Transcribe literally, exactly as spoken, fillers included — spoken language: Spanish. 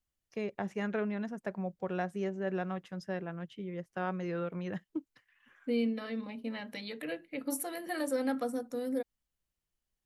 que hacían reuniones hasta como por las diez de la noche, once de la noche, y yo ya estaba medio dormida. Sí, no, imagínate. Yo creo que justamente la semana pasada tuve